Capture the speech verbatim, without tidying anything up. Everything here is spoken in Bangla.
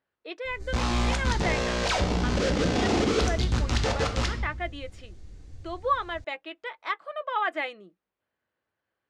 এটা একদম মেনে নেওয়া যায় না। আমি ডেলিভারির পরিষেবার জন্য টাকা দিয়েছি, তবু আমার প্যাকেটটা এখনো পাওয়া যায়নি।